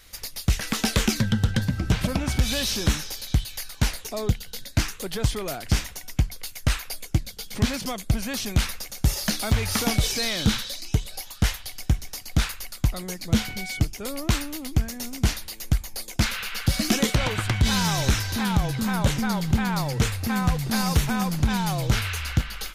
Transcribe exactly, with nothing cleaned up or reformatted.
From this position, oh, oh, just relax. From this my position, I make some stand. I make my peace with the man. And it goes pow, pow, pow, pow, pow, pow, pow, pow, pow.